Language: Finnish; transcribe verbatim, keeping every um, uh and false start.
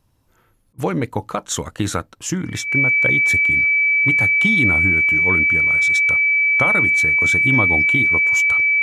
Voimmeko katsoa kisat syyllistymättä itsekin? Mitä Kiina hyötyy olympialaisista? Tarvitseeko se imagon kiillotusta?